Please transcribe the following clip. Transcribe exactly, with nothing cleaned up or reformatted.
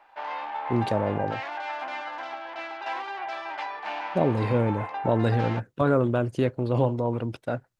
İmkan olmalı. Vallahi öyle. Vallahi öyle. Bakalım belki yakın zamanda alırım bir tane.